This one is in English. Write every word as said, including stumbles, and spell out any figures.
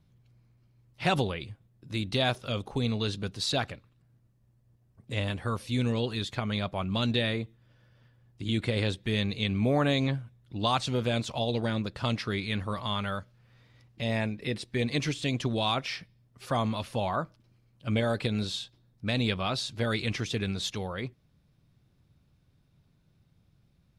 heavily the death of Queen Elizabeth the Second. And her funeral is coming up on Monday. The U K has been in mourning, lots of events all around the country in her honor. And it's been interesting to watch from afar. Americans, many of us, very interested in the story.